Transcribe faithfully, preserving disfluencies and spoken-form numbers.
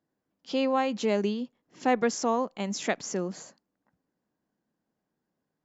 K Y Jelly Fibrosol and Strepsils